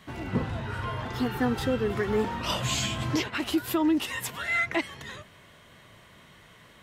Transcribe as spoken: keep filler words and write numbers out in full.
I can't film children, Brittany. Oh, shit. I keep filming kids.